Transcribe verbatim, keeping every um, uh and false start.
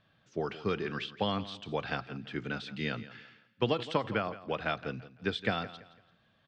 Fort Hood in response to what happened to Vanessa Guillen. But let's talk about what happened. This got